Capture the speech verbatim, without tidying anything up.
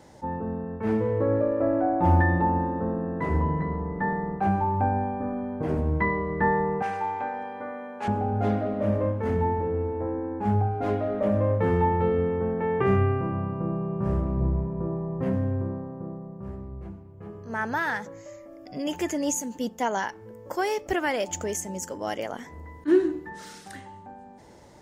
Mama, nikada nisam pitala koja je prva reč koju sam izgovorila.